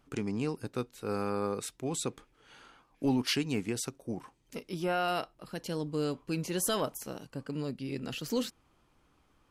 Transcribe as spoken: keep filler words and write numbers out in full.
применил этот э, способ улучшения веса кур. Я хотела бы поинтересоваться, как и многие наши слушатели,